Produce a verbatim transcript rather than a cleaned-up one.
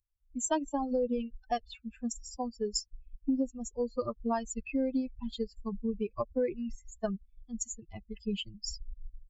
Besides downloading apps from trusted sources, users must also apply security patches for both the operating system and system applications.